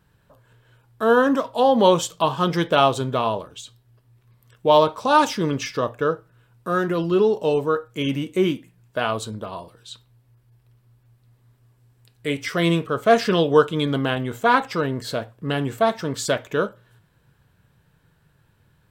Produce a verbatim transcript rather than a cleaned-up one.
earned almost one hundred thousand dollars, while a classroom instructor earned a little over eighty-eight thousand dollars. A training professional working in the manufacturing, sec- manufacturing sector